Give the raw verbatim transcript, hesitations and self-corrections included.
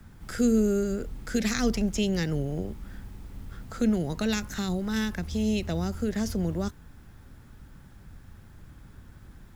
คือคือถ้าเอาจริงๆอ่ะหนูคือหนูก็รักเขามากอะพี่แต่ว่าคือถ้าสมมุติว่า